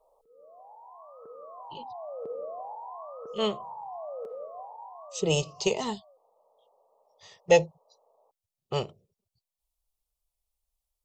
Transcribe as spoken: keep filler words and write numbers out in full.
Mm, fritti, eh. Beh, mm.